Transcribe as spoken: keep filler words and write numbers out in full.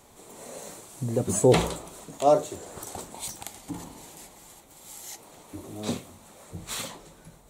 для псов. Арчи.